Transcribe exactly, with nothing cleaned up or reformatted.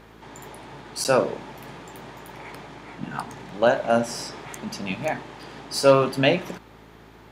So now let us continue here. So to make the